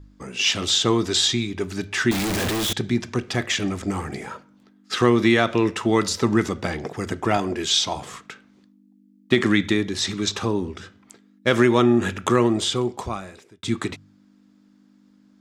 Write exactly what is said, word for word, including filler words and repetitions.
shall sow the seed of the tree that is to be the protection of Narnia. Throw the apple towards the riverbank where the ground is soft. Diggory did as he was told. Everyone had grown so quiet that you could